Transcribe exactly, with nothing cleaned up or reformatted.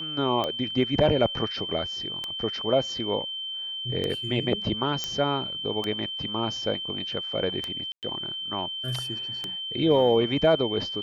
no, di, di evitare l'approccio classico. Approccio classico, eh, Ok. me- metti massa, dopo che metti massa incominci a fare definizione. No, Eh sì, sì, sì. io ho evitato questo